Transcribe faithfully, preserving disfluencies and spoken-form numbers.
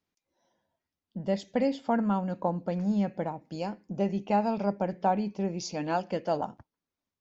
Després formà una companyia pròpia dedicada al repertori tradicional català.